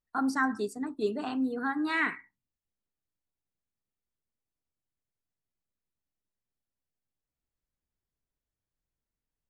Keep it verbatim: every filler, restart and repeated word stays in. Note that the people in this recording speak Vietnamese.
Hôm sau chị sẽ nói chuyện với em nhiều hơn nha.